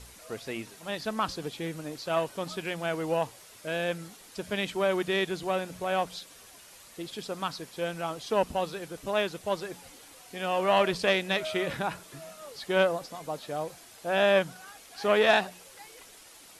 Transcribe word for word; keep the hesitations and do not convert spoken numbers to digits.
for a season. I mean, it's a massive achievement in itself, considering where we were. Um, to finish where we did as well in the playoffs, it's just a massive turnaround. It's so positive. The players are positive. You know, we're already saying next year. Skirt, that's not a bad shout. Um, so, yeah,